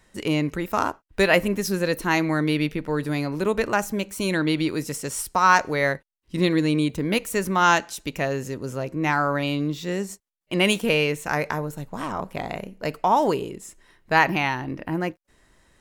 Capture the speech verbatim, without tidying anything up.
in preflop. But I think this was at a time where maybe people were doing a little bit less mixing, or maybe it was just a spot where you didn't really need to mix as much because it was like narrow ranges. In any case, I, I was like, wow, okay. Like always that hand. And I'm like,